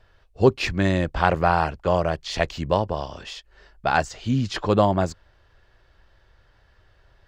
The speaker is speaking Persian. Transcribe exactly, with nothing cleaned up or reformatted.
حکم پروردگارت شکیبا باش و از هیچ کدام از